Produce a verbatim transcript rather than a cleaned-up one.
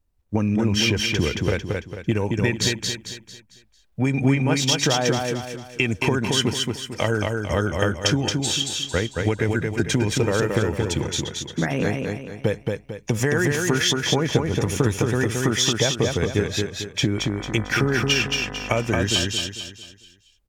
one little shift to it. But, you know, it's, we, we must strive in accordance with our, our, our, our tools, right? Whatever the tools that are available to us. Right, right, right. But, but, but the very first point of it, the, first, the very first step of it is to encourage others